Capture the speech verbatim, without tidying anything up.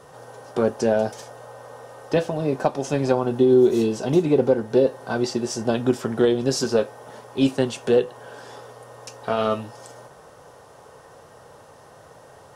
But uh, definitely a couple things I want to do is I need to get a better bit. Obviously this is not good for engraving. This is a eighth inch bit. Um,